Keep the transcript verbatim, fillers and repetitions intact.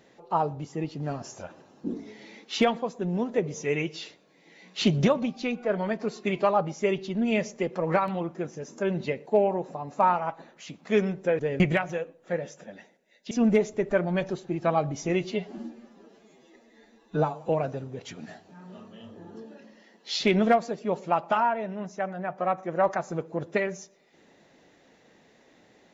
al bisericii noastre. Și am fost în multe biserici și de obicei termometrul spiritual al bisericii nu este programul când se strânge corul, fanfara și cântă, de vibrează ferestrele. Și unde este termometrul spiritual al bisericii? La ora de rugăciune. Amen. Și nu vreau să fiu o flatare, nu înseamnă neapărat că vreau ca să vă curtez